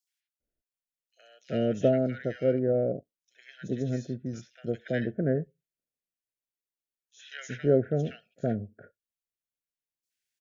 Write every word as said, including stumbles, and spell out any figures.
Dan, Sakarya, دیگه همچین چیز داستان بکنه. شیاوشان تانک